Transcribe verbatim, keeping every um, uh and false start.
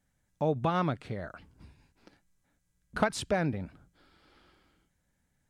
Obamacare. Cut spending.